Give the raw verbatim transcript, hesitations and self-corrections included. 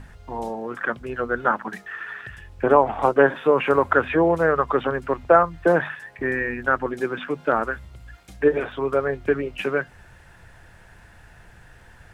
il cammino del Napoli. Però adesso c'è l'occasione, è un'occasione importante che il Napoli deve sfruttare, deve assolutamente vincere